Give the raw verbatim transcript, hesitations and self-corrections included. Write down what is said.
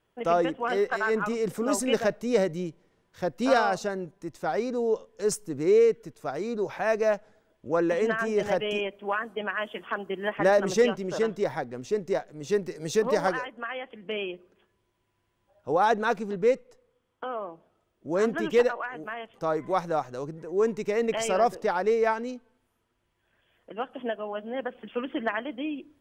طيب انت الفلوس اللي خدتيها دي خدتيها آه. عشان تدفعي له قسط بيت، تدفعي له حاجه، ولا انت خدتي؟ عندي بيت وعندي معاش الحمد لله. لا مش انت مش انت يا حاجه، مش انت مش انت مش انت يا حاجه. هو قاعد معايا في البيت. هو قاعد معاكي في البيت؟ اه. وانت كده طيب واحده واحده، وانت كانك أيوة صرفتي عليه يعني؟ الوقت احنا جوزناه، بس الفلوس اللي عليه دي